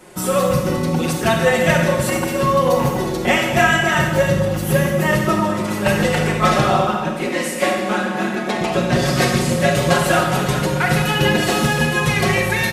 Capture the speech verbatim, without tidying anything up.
Tu estrategia consiguió engañarte, tu secreto muy grande que pagaba. Tienes que pagar, yo te lo que hiciste, tú vas a pagar.